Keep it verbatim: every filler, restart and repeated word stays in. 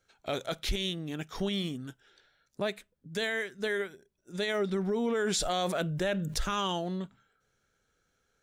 a, a king and a queen. Like, they're, they're, they are the rulers of a dead town